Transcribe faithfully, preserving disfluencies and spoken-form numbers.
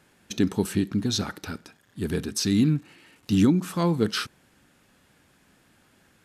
dem Propheten gesagt hat. Ihr werdet sehen, die Jungfrau wird